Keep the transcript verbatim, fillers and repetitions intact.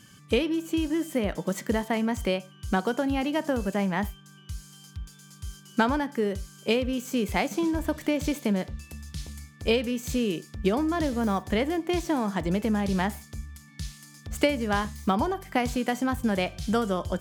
エービーシー ブースへお越しくださいまして誠にありがとうございます。まもなく エービーシー 最新の測定システム エービーシーよんまるご のプレゼンテーションを始めてまいります。ステージはまもなく開始いたしますので、どうぞお